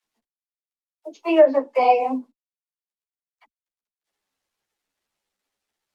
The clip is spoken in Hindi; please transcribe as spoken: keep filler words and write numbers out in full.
कुछ भी कर सकते हैं ये।